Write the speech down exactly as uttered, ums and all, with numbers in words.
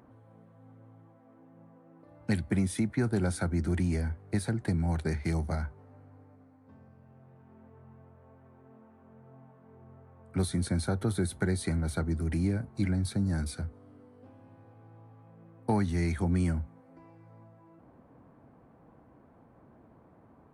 El principio de la sabiduría es el temor de Jehová. Los insensatos desprecian la sabiduría y la enseñanza. Oye, hijo mío,